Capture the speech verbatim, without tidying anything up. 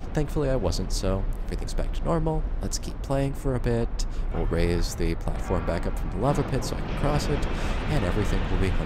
Thankfully I wasn't, so everything's back to normal. Let's keep playing for a bit. We'll raise the platform back up from the lava pit so I can cross it, and everything will be